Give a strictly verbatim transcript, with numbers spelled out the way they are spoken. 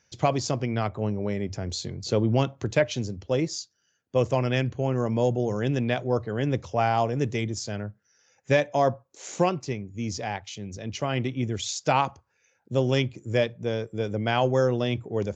it's probably something not going away anytime soon. So we want protections in place, both on an endpoint or a mobile or in the network or in the cloud, in the data center, that are fronting these actions and trying to either stop the link that the, the, the malware link or the